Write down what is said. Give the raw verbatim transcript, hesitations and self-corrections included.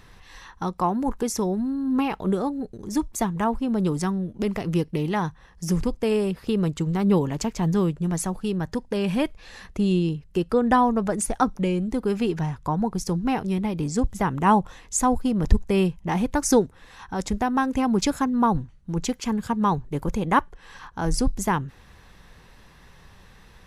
À, có một cái số mẹo nữa giúp giảm đau khi mà nhổ răng bên cạnh việc đấy là dùng thuốc tê. Khi mà chúng ta nhổ là chắc chắn rồi, nhưng mà sau khi mà thuốc tê hết thì cái cơn đau nó vẫn sẽ ập đến thưa quý vị. Và có một cái số mẹo như thế này để giúp giảm đau sau khi mà thuốc tê đã hết tác dụng. À, chúng ta mang theo một chiếc khăn mỏng, một chiếc chăn khăn mỏng để có thể đắp, à, giúp giảm